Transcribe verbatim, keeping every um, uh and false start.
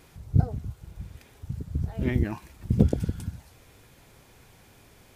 Oh. Sorry. There you go.